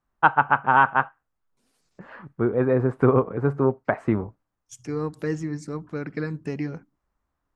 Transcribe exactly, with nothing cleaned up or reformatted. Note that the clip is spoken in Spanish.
Ese, ese estuvo, ese estuvo pésimo. Estuvo pésimo, estuvo peor que el anterior.